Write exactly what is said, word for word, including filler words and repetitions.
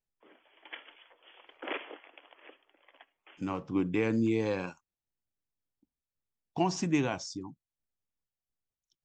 Notre dernière considération